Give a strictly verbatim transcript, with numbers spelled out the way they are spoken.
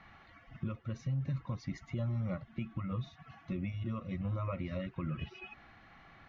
Los presentes consistían en artículos de vidrio en una variedad de colores.